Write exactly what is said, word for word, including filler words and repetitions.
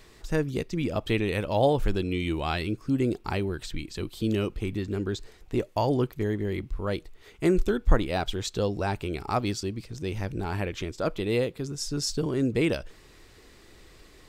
have yet to be updated at all for the new U I, including iWork Suite. So Keynote, Pages, Numbers, they all look very, very bright. And third-party apps are still lacking, obviously, because they have not had a chance to update it yet, because this is still in beta.